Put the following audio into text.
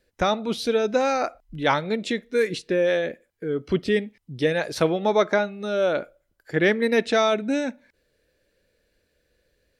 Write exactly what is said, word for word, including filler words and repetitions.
Tam bu sırada yangın çıktı. İşte Putin Genel Savunma Bakanlığı Kremlin'e çağırdı.